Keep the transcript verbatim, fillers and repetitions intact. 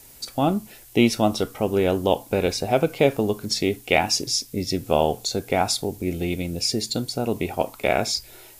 one. These ones are probably a lot better, so have a careful look and see if gas is, is involved. So gas will be leaving the system, so that'll be hot gas.